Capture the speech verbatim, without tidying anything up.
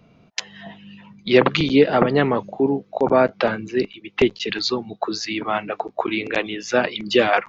yabwiye abanyamakuru ko batanze ibitekerezo mu kuzibanda ku kuringaniza imbyaro